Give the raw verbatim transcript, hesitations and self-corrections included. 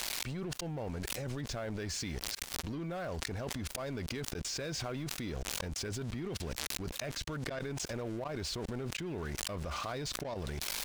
beautiful moment every time they see it. Blue Nile can help you find the gift that says how you feel and says it beautifully, with expert guidance and a wide assortment of jewelry of the highest quality.